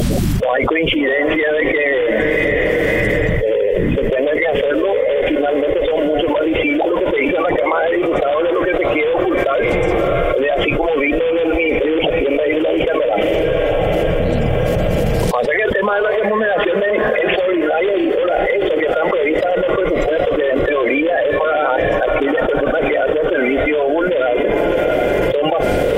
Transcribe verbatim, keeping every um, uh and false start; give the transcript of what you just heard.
No hay coincidencia de que eh, se tenga que hacerlo. Eh, finalmente son mucho más visibles lo que se dice en la Cámara de Diputados de lo que se quiere ocultar, de así como vino en el Ministerio de Hacienda y la Bicameral. Pasa que el tema de la remuneración es extraordinaria y ahora eso que están previstas en los presupuestos, que en teoría es para aquellas personas que hacen servicios vulnerables, son,